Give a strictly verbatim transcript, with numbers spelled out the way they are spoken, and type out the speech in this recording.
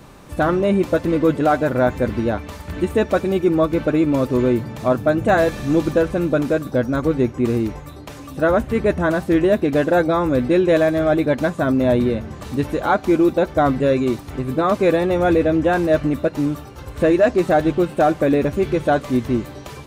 सामने ही पत्नी को जलाकर राख कर दिया, जिससे पत्नी की मौके पर ही मौत हो गई और पंचायत मूक दर्शन बनकर घटना को देखती रही। श्रावस्ती के थाना सीढ़िया के गडरा गांव में दिल दहलाने वाली घटना सामने आई है, जिससे आपकी रूह तक कांप जाएगी। इस गांव के रहने वाले रमजान ने अपनी पत्नी सईदा की शादी कुछ साल पहले रफीक के साथ की थी।